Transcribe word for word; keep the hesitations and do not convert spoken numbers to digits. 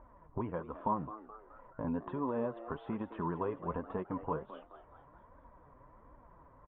We had the fun, and the two lads proceeded to relate what had taken place.